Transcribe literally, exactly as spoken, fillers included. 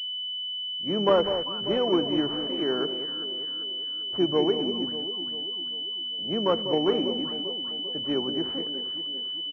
You must deal with your fear to believe. You must believe to deal with your fear.